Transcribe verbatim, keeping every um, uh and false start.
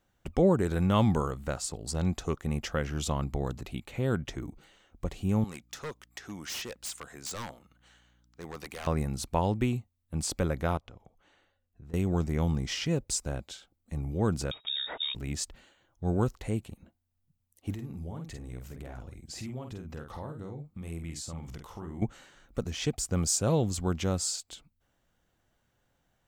boarded a number of vessels and took any treasures on board that he cared to, but he only took two ships for his own. They were the galleons Balbi and Spelegato. They were the only ships that, in Ward's at least, were worth taking. He didn't want any of the galleys. He wanted their cargo, maybe some of the crew, but the ships themselves were just